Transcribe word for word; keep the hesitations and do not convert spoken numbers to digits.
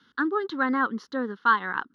I'm going to run out and stir the fire up.